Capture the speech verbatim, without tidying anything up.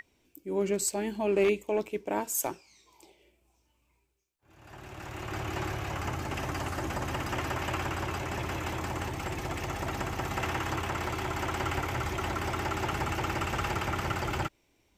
E hoje eu só enrolei e coloquei pra assar.